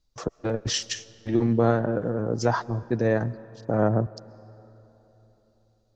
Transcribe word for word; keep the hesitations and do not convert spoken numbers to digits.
مش اليوم بقى زحمة وكده يعني.